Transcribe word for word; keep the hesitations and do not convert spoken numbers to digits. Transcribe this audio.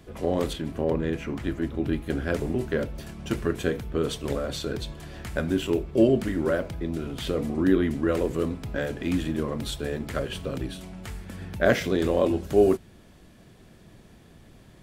Clients in financial difficulty can have a look at to protect personal assets. And this will all be wrapped into some really relevant and easy to understand case studies. Ashley and I look forward